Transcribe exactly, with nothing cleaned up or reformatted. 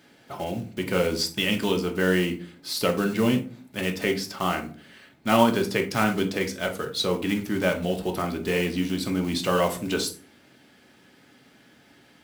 home, because the ankle is a very stubborn joint and it takes time. Not only does it take time, but it takes effort. So getting through that multiple times a day is usually something we start off from just